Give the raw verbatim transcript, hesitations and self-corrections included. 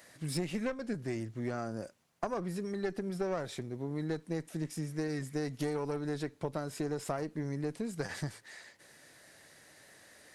Zehirleme de değil bu yani. Ama bizim milletimizde var şimdi. Bu millet Netflix izleye izleye gay olabilecek potansiyele sahip bir milletiz de.